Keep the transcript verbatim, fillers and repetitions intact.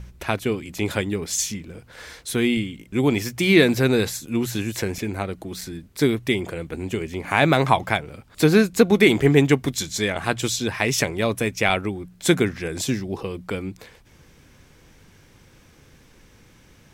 它就已经很有戏了。所以如果你是第一人称的如此去呈现它的故事，这个电影可能本身就已经还蛮好看了。只是这部电影偏偏就不止这样，它就是还想要再加入这个人是如何跟